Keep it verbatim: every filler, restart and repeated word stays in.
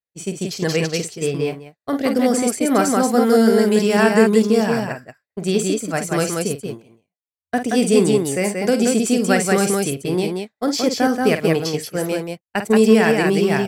десятичного исчисления. Он придумал систему, основанную на мириадах-миллиардах, десять в восьмой степени. От единицы до десяти в восьмой степени он считал первыми числами, от мириады-миллиардов